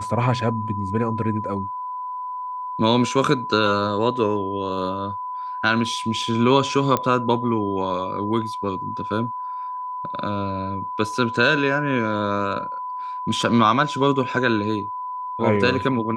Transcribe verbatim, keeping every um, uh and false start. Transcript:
الصراحه شهاب بالنسبه لي اندر ريتد قوي. ما هو مش واخد آه، وضعه آه، يعني مش مش اللي هو الشهرة بتاعت بابلو وويجز برضه، انت فاهم. آه بس بيتهيألي يعني آه مش ما عملش برضه الحاجة اللي هي، هو بيتهيألي ايوه. كان